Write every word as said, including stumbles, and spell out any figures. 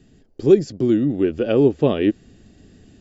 Place blue with L five.